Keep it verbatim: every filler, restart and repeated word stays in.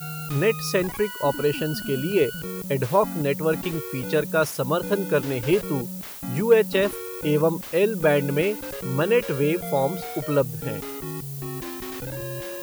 Net-centric operations के लिए ad hoc networking feature का समर्थन करने हेतु यू एच एफ एवं एल बैंड में मनेट वेव फॉर्म्स उपलब्ध हैं।